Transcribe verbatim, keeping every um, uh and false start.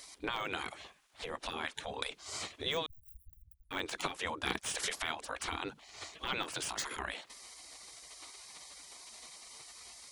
No, no, he replied coolly. You'll need to cover your debts if you fail to return. I'm not in such a hurry.